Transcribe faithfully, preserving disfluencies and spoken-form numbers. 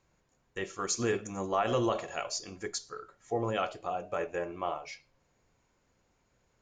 They first lived in the Lilla Luckett House in Vicksburg, formerly occupied by then Maj.